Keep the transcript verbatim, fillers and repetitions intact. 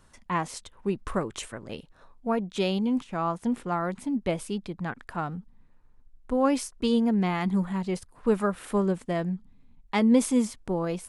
asked reproachfully, why Jane and Charles and Florence and Bessie did not come. Boyce being a man who had his quiver full of them, and Missus Boyce